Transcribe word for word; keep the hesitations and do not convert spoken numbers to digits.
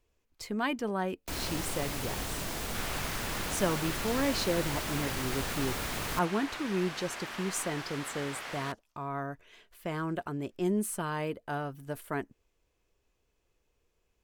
To my delight, she said yes. So before I share that interview with you, I want to read just a few sentences that are found on the inside of the front